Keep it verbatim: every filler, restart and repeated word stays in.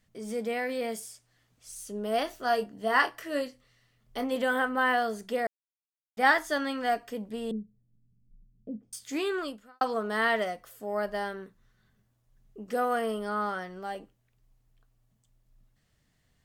Zadarius Smith, like that could, and they don't have Myles Garrett. That's something that could be extremely problematic for them going on. Like,